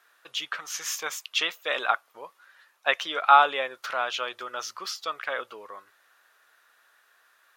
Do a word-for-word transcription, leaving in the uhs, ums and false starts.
Ĝi konsistas ĉefe el akvo, al kiu aliaj nutraĵoj donas guston kaj odoron.